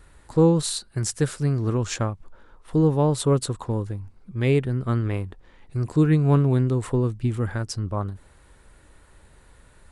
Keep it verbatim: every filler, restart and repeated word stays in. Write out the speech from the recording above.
Close and stifling little shop, full of all sorts of clothing, made and unmade, including one window full of beaver hats and bonnets.